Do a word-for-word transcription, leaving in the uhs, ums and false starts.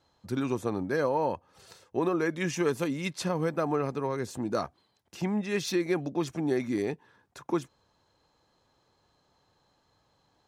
들려줬었는데요. 오늘 라디오쇼에서 이 차 회담을 하도록 하겠습니다. 김지혜 씨에게 묻고 싶은 얘기, 듣고 싶